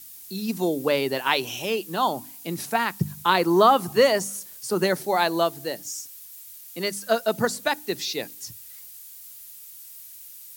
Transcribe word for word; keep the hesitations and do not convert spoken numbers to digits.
evil way that I hate. No, in fact, I love this, so therefore I love this. And it's a, a perspective shift.